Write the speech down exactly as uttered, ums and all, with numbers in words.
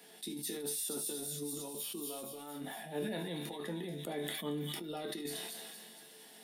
Teachers such as Rudolf Laban had an important impact on Pilates.